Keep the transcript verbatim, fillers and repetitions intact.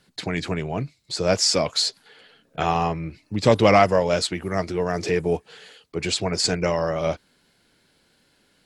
twenty twenty-one. So that sucks. Um, we talked about Ivar last week. We don't have to go around table, but just want to send our uh,